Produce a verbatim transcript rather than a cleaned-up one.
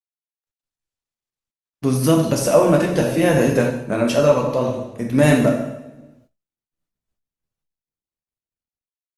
بالظبط، بس اول ما تبدا فيها ده ايه ده ده انا مش قادر ابطلها، ادمان بقى.